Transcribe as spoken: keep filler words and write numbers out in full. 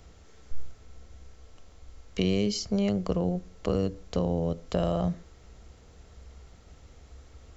песни группы тото